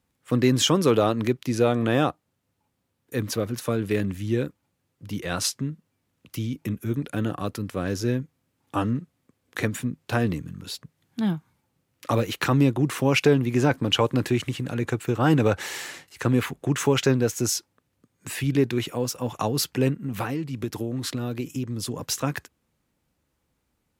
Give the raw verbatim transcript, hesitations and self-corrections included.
von denen es schon Soldaten gibt, die sagen, naja, im Zweifelsfall wären wir die Ersten, die in irgendeiner Art und Weise an Kämpfen teilnehmen müssten. Ja. Aber ich kann mir gut vorstellen, wie gesagt, man schaut natürlich nicht in alle Köpfe rein, aber ich kann mir gut vorstellen, dass das viele durchaus auch ausblenden, weil die Bedrohungslage eben so abstrakt